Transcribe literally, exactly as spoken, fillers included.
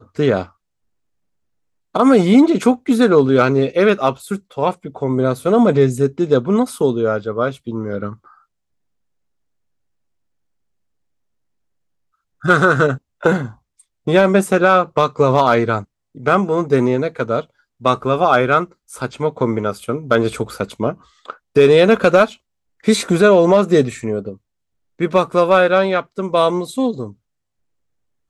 Attı ya. Ama yiyince çok güzel oluyor. Hani evet, absürt tuhaf bir kombinasyon ama lezzetli de. Bu nasıl oluyor acaba, hiç bilmiyorum. Yani mesela baklava ayran. Ben bunu deneyene kadar baklava ayran saçma kombinasyon. Bence çok saçma. Deneyene kadar hiç güzel olmaz diye düşünüyordum. Bir baklava ayran yaptım, bağımlısı oldum.